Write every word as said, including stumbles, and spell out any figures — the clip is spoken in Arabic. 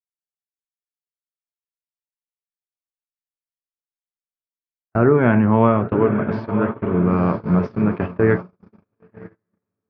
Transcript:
حلو، يعني هو يعتبر مقسم لك ال- مقسم لك احتياجك